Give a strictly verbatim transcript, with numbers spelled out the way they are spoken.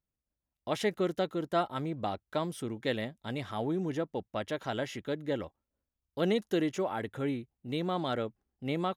अशें करतां करतां आमी बागकाम सुरू केलें आनी हांवूय म्हज्या पप्पाच्या खाला शिकत गेलों. अनेक तरेच्यो आडखळी, नेमां मारप, नेमाक